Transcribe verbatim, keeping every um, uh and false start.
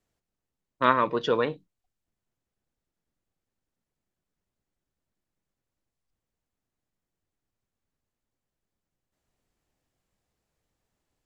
हाँ हाँ, पूछो भाई।